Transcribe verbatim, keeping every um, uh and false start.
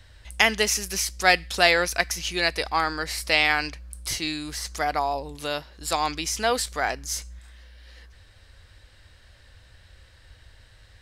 And this is the spread players execute at the armor stand to spread all the zombie snow spreads.